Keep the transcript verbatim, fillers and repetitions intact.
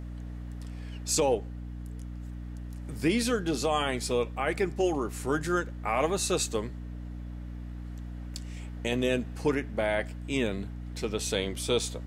So these are designed so that I can pull refrigerant out of a system and then put it back in to the same system.